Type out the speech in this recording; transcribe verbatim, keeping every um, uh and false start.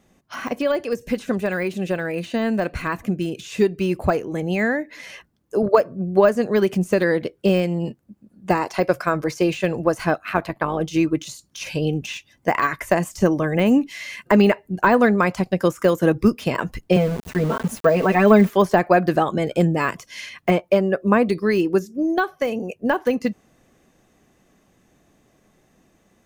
I feel like it was pitched from generation to generation that a path can be, should be quite linear. What wasn't really considered in that type of conversation was how, how technology would just change the access to learning. I mean, I learned my technical skills at a boot camp in three months, right? Like I learned full stack web development in that. And my degree was nothing, nothing to